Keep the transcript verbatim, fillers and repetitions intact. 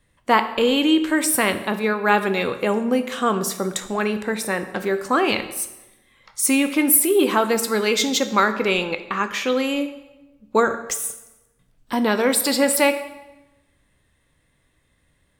that eighty percent of your revenue only comes from twenty percent of your clients. So you can see how this relationship marketing actually works. Another statistic,